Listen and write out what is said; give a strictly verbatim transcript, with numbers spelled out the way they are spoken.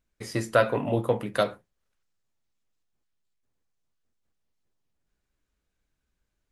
Sí está co- muy complicado.